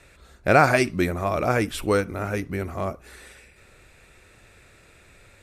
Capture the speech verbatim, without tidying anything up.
And I hate being hot. I hate sweating. I hate being hot.